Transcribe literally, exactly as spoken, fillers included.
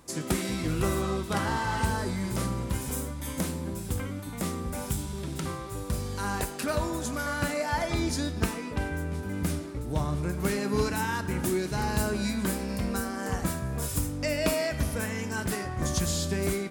to be loved by you. I close my eyes at night, wondering where would I be without you in mind. Everything I did was just stay